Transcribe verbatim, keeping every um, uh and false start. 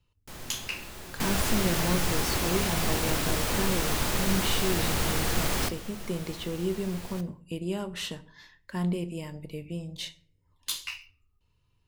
Kassim Moses ow'eihanga rya Bantaya n'omushaija ayekwatsireho eitendekero ry'eby'emikono erya busha kandi eriyambire bingi.